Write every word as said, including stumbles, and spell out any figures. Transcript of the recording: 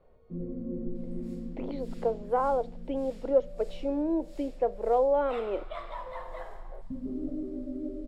Ты же сказала, что ты не врешь. Почему ты соврала мне?